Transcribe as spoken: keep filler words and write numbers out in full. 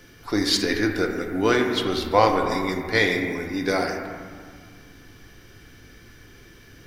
Police stated that McWilliams was vomiting in pain when he died.